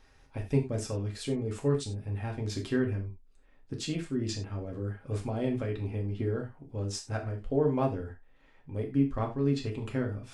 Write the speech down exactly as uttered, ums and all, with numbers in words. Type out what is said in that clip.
I think myself extremely fortunate in having secured him. The chief reason, however, of my inviting him here was that my poor mother might be properly taken care of.